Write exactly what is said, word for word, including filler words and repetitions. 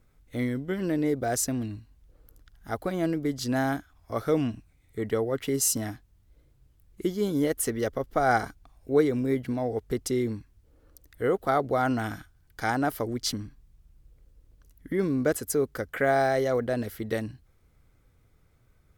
Nwhiren nnɔn ebiasa mu no, akonnwa no bɛgyina ɔha mu aduɔwɔtwe asia. Eyi nyɛ tebea papa a wɔyɛ mu adwuma wɔ petee mu. Ɛrekɔ aboa ano a kaa no afa wo kyim. Wim bɛtetew kakra a woda no afidan.